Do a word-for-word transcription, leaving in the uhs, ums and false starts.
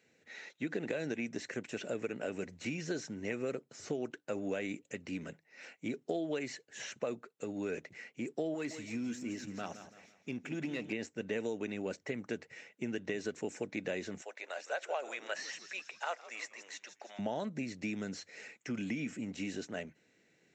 You can go and read the scriptures over and over. Jesus never thought away a demon. He always spoke a word. He always used his mouth, including against the devil when he was tempted in the desert for forty days and forty nights. That's why we must speak out these things, to command these demons to leave in Jesus' name.